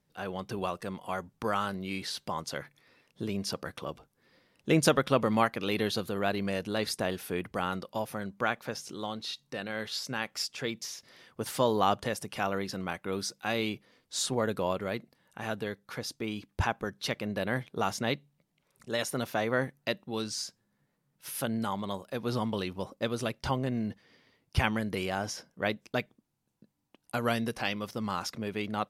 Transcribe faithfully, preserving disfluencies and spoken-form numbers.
I want to welcome our brand new sponsor, Lean Supper Club. Lean Supper Club are market leaders of the ready-made lifestyle food brand, offering breakfast, lunch, dinner, snacks, treats with full lab-tested calories and macros. I swear to God, right? I had their crispy peppered chicken dinner last night. Less than a fiver. It was phenomenal. It was unbelievable. It was like tonguing Cameron Diaz, right? Like around the time of the Mask movie, not